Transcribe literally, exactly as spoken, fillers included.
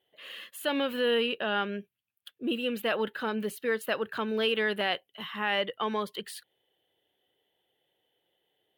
some of the um, mediums that would come, the spirits that would come later that had almost ex-